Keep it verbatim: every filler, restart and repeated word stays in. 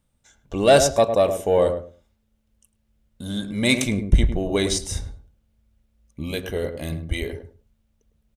Bless Qatar for l- making people waste liquor and beer.